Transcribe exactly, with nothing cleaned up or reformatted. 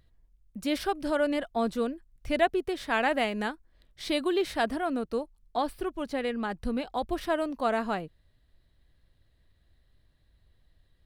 যেসব ধরনের অঁজন থেরাপিতে সাড়া দেয় না, সেগুলি সাধারণত অস্ত্রোপচারের মাধ্যমে অপসারণ করা হয়।